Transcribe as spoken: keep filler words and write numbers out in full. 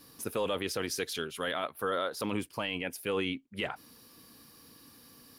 the Philadelphia seventy-sixers, right? Uh, for uh, someone who's playing against Philly, yeah.